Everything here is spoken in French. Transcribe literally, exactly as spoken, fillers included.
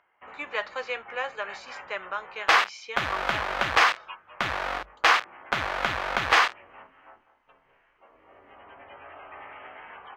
occupe la troisième place dans le système bancaire haïtien en termes de chiffres.